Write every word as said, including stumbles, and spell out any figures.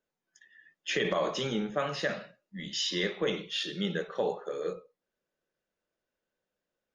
确保经营方向与协会使命的扣合